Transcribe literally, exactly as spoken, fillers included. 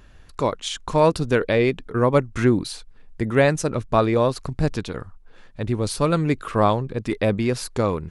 Scotch called to their aid Robert Bruce, the grandson of Balliol's competitor, and he was solemnly crowned at the Abbey of Scone.